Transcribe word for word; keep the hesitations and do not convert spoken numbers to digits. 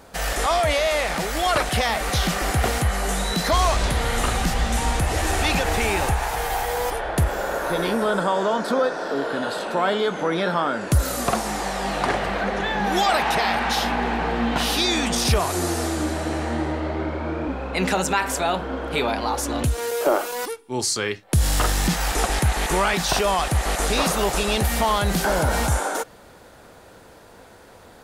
Oh, yeah, what a catch. Caught. Big appeal. Can England hold on to it, or can Australia bring it home? What a catch. Huge shot. In comes Maxwell. He won't last long. Huh. We'll see. Great shot. He's looking in fine form.